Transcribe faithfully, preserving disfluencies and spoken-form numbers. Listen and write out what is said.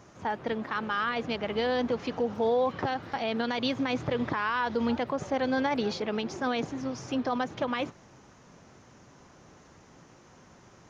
a trancar mais minha garganta, eu fico rouca, é, meu nariz mais trancado, muita coceira no nariz. Geralmente são esses os sintomas que eu mais